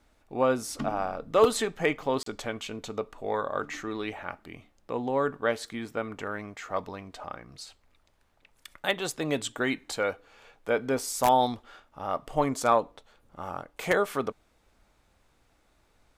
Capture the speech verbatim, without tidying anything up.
was, uh, "Those who pay close attention to the poor are truly happy. The Lord rescues them during troubling times." I just think it's great to that this psalm uh, points out uh, care for the